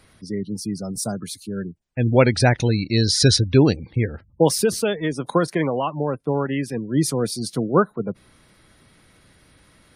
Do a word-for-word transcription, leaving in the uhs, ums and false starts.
these agencies on cybersecurity. And what exactly is CISA doing here? Well, CISA is, of course, getting a lot more authorities and resources to work with the